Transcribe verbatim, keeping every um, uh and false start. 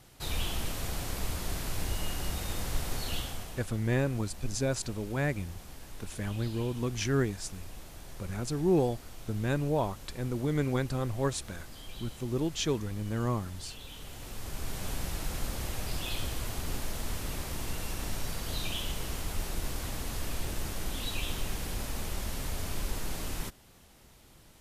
If a man was possessed of a wagon, the family rode luxuriously, but as a rule, the men walked and the women went on horseback, with the little children in their arms.